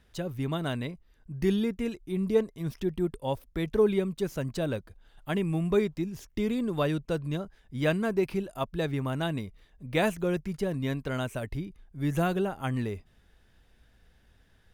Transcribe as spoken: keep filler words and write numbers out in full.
च्या विमानाने दिल्लीतील इंडियन इन्स्टिट्यूट ऑफ पेट्रोलियमचे संचालक आणि मुंबईतील स्टिरीन वायूतज्ज्ञ यांना देखील आपल्या विमानाने गॅसगळतीच्या नियंत्रणासाठी विझागला आणले.